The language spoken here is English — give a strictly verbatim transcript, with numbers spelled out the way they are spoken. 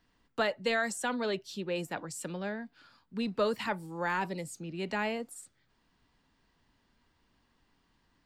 But there are some really key ways that we're similar. We both have ravenous media diets.